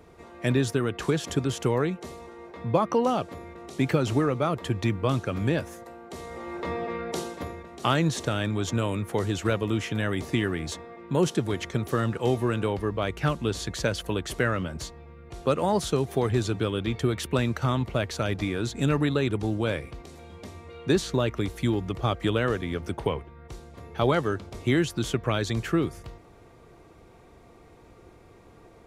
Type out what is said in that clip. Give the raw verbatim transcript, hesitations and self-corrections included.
And is there a twist to the story? Buckle up, because we're about to debunk a myth. Einstein was known for his revolutionary theories, most of which confirmed over and over by countless successful experiments, but also for his ability to explain complex ideas in a relatable way. This likely fueled the popularity of the quote. However, here's the surprising truth.